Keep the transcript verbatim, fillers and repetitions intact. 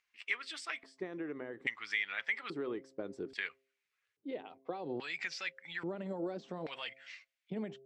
it was just like standard American cuisine. And I think it was really expensive too. Yeah, probably. Because like you're running a restaurant with like, you know how much